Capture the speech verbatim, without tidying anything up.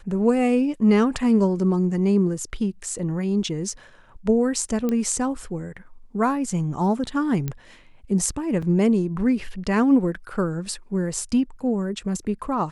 The way, now tangled among the nameless peaks and ranges, bore steadily southward, rising all the time, in spite of many brief downward curves where a steep gorge must be crossed.